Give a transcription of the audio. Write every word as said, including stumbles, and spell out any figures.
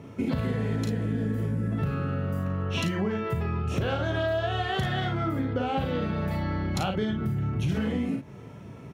She went telling everybody I've been drinking.